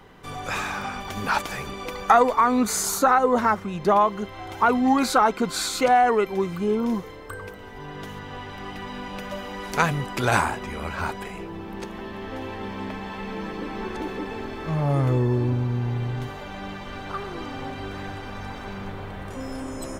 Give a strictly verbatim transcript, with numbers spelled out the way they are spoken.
Nothing. Oh, I'm so happy, dog. I wish I could share it with you. I'm glad you're happy. Oh.